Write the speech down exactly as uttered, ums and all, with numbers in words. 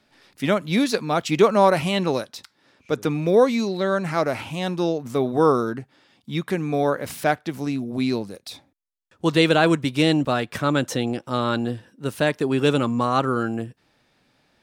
If you don't use it much, you don't know how to handle it. But the more you learn how to handle the word, you can more effectively wield it. Well, David, I would begin by commenting on the fact that we live in a modern